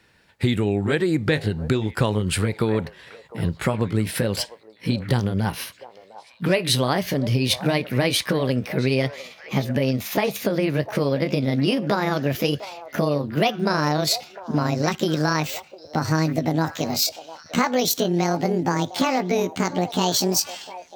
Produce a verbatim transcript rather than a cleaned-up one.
He'd already bettered Bill Collins' record and probably felt he'd done enough. Greg's life and his great race-calling career have been faithfully recorded in a new biography called Greg Miles, My Lucky Life Behind the Binoculars, published in Melbourne by Caribou Publications